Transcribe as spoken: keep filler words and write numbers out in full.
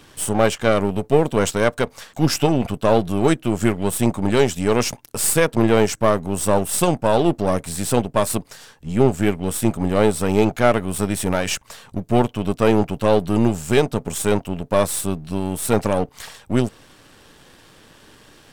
O mais caro do Porto, esta época, custou um total de oito vírgula cinco milhões de euros, sete milhões pagos ao São Paulo pela aquisição do passe e um vírgula cinco milhões em encargos adicionais. O Porto detém um total de noventa por cento do passe do Central. Will